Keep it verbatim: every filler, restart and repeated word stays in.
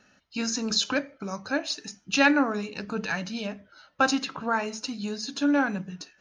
Using script blockers is generally a good idea, but it requires the user to learn a bit.